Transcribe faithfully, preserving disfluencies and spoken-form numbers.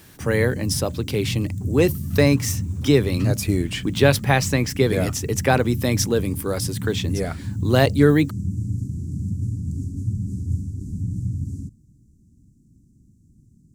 prayer and supplication with thanksgiving. That's huge. We just passed Thanksgiving. Yeah. It's It's got to be thanks living for us as Christians. Yeah. Let your request